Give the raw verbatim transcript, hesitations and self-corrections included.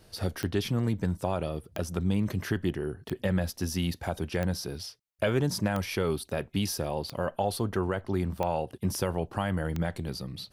have traditionally been thought of as the main contributor to M S disease pathogenesis, evidence now shows that B cells are also directly involved in several primary mechanisms.